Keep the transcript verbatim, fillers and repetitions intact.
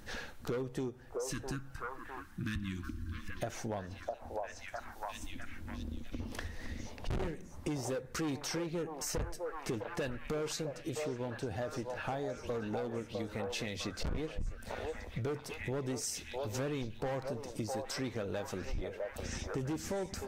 Go to Setup menu. F one. Here is the pre-trigger set to ten percent. If you want to have it higher or lower, you can change it here. But what is very important is the trigger level here. The default